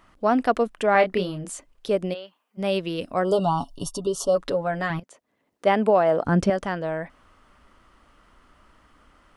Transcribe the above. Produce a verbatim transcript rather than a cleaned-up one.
One cup of dried beans, kidney, navy, or lima is to be soaked overnight. Then boil until tender.